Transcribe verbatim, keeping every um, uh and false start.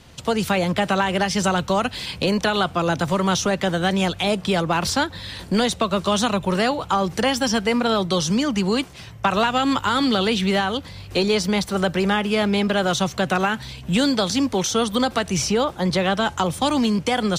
Spotify en català gràcies a l'acord entre la plataforma sueca de Daniel Ek i el Barça. No és poca cosa, recordeu, el tres de setembre del dos mil divuit parlàvem amb l'Aleix Vidal. Ell és mestre de primària, membre de Softcatalà i un dels impulsors d'una petició engegada al fòrum intern de